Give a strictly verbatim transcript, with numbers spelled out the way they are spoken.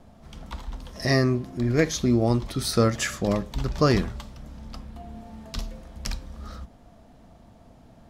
and we actually want to search for the player.